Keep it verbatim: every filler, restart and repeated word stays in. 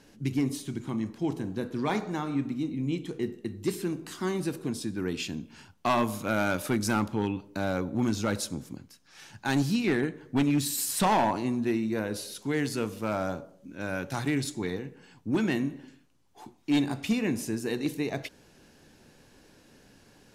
begins to become important. That right now you begin, you need to a, a different kinds of consideration of, uh, for example, uh, women's rights movement. And here, when you saw in the uh, squares of uh, uh, Tahrir Square, women in appearances, and if they appear